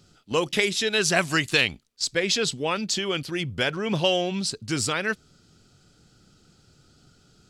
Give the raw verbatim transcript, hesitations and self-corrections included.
Location is everything. Spacious one, two, and three bedroom homes, designer